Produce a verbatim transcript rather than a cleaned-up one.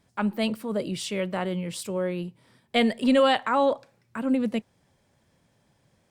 I'm thankful that you shared that in your story. And you know what? I'll, I don't even think